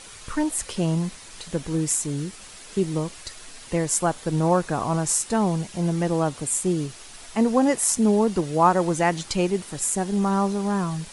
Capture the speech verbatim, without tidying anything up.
Prince came to the blue sea. He looked. There slept the Norka on a stone in the middle of the sea, and when it snored the water was agitated for seven miles around.